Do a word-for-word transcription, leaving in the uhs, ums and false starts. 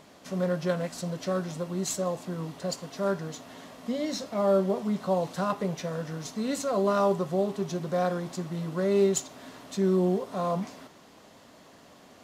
from Energetics and the chargers that we sell through Tesla Chargers. These are what we call topping chargers. These allow the voltage of the battery to be raised to um,